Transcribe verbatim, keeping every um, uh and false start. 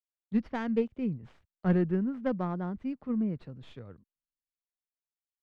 Lütfen bekleyiniz. Aradığınızla bağlantıyı kurmaya çalışıyorum.